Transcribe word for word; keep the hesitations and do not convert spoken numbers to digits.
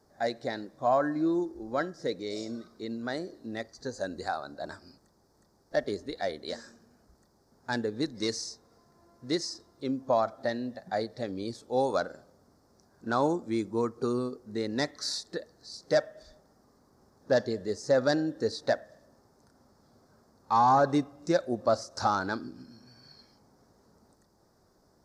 I can call you once again in my next Sandhya Vandanam. That is the idea. And with this, this important item is over. Now we go to the next step. That is the seventh step. Aditya Upasthanam.